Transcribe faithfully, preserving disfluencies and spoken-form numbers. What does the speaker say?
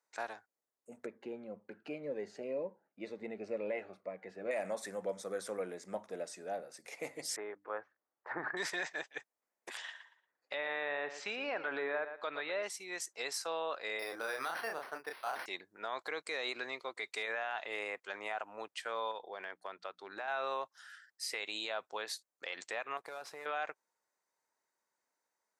Claro. Un pequeño, pequeño deseo, y eso tiene que ser lejos para que se vea, ¿no? Si no, vamos a ver solo el smog de la ciudad, así que... Sí, pues. eh, sí, en realidad, cuando ya decides eso, eh, lo demás es bastante fácil, ¿no? Creo que de ahí lo único que queda eh, planear mucho, bueno, en cuanto a tu lado, sería, pues, el terno que vas a llevar,